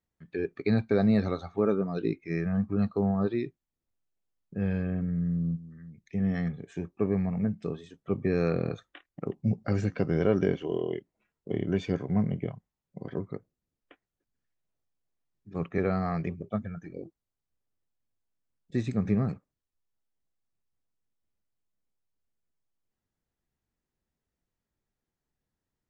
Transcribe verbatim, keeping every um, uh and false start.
pe- pequeñas pedanías a las afueras de Madrid, que no incluyen como Madrid, em, tienen sus propios monumentos y sus propias, a veces catedrales o, o iglesias románicas o barrocas, porque eran de importancia nacional. Sí, sí, continúa.